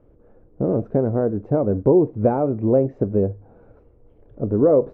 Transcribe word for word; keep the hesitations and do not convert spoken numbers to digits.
Oh, it's kind of hard to tell. They're both valid lengths of the of the ropes.